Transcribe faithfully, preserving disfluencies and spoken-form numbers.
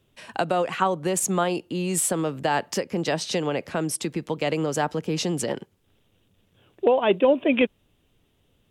about how this might ease some of that congestion when it comes to people getting those applications in? Well, I don't think it's